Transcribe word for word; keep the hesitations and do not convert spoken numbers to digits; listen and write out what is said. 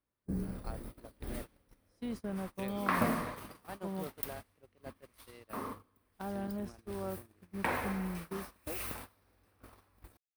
Ah, la primera. Sí, suena Creo. como, Ah, no, como creo que la, creo que la tercera. Si no Alan estoy mal, no Stewart. recuerdo.